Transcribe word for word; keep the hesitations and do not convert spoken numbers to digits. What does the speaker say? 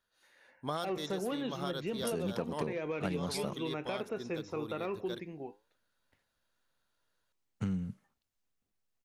El següent és un exemple de com crear variacions d'una carta sense alterar el contingut.